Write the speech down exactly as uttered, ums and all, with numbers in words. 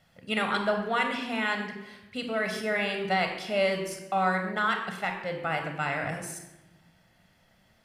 You know, on the one hand, people are hearing that kids are not affected by the virus.